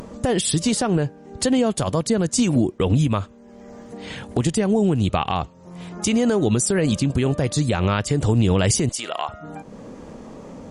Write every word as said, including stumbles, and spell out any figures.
但实际上呢，真的要找到这样的祭物容易吗？我就这样问问你吧啊！今天呢，我们虽然已经不用带只羊啊、千头牛来献祭了啊，